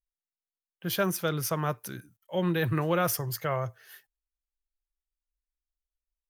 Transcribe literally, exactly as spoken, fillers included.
Det känns väl som att om det är några som ska